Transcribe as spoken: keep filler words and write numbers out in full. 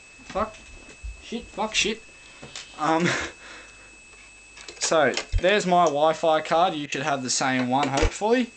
Fuck. Shit, fuck, shit. Um, so, there's my Wi-Fi card. You should have the same one, hopefully.